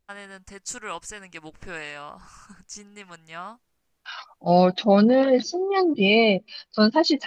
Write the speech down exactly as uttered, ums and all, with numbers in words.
안에는 대출을 없애는 게 목표예요. 진님은요? 어, 저는 십 년 뒤에, 전 사실